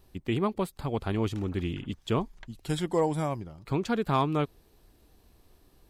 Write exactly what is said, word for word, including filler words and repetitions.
이때 희망버스 타고 다녀오신 분들이 있죠? 계실 거라고 생각합니다. 경찰이 다음날